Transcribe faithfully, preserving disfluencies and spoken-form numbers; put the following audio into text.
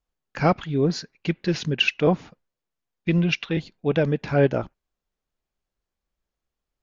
Cabrios gibt es mit Stoff- oder Metalldach.